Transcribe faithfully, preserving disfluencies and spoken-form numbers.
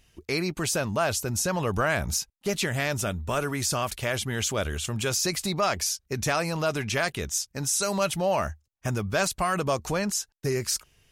eighty percent less than similar brands. Get your hands on buttery soft cashmere sweaters from just sixty bucks, Italian leather jackets, and so much more. And the best part about Quince, they exclude